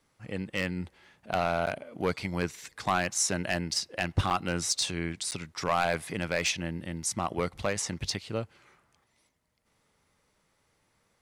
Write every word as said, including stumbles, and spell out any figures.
in in uh, working with clients and, and, and partners to sort of drive innovation in, in smart workplace in particular?